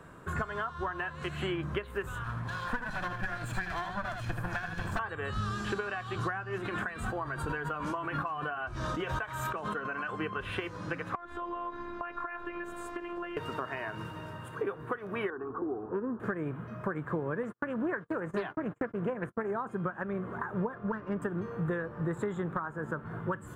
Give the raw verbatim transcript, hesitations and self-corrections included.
Coming up, where Annette, if she gets this side of it, she'll be able to actually grab the music and transform it. So there's a moment called uh, the effects sculptor that Annette will be able to shape the guitar solo by crafting this spinning lathe with her hands. It's pretty, pretty weird and cool. It is pretty, pretty cool. It is pretty weird too. It's yeah. a pretty trippy game. It's pretty awesome. But I mean, what went into the decision process of what